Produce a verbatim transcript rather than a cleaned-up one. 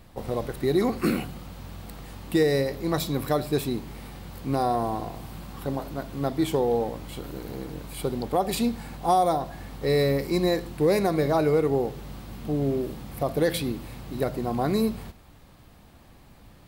Ο θεραπευτηρίου και είμαστε στην ευχάριστη θέση να, να, να μπει στο, στο δημοπράτηση. Άρα ε, είναι το ένα μεγάλο έργο που θα τρέξει για την Αμανή.